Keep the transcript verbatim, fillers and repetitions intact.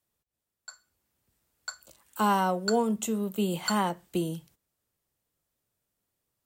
I want to be happy.